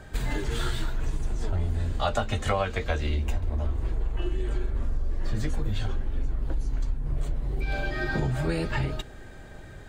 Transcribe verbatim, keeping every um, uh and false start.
저희는 어떻게 들어갈 때까지 이렇게 하는구나. 잘 찍고 계셔. 오후에 발견.